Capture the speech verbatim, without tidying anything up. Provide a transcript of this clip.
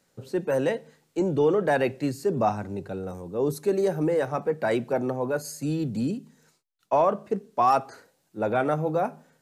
सबसे पहले इन दोनों डायरेक्टरीज से बाहर निकलना होगा। उसके लिए हमें यहाँ पे टाइप करना होगा सी डी और फिर पाथ लगाना होगा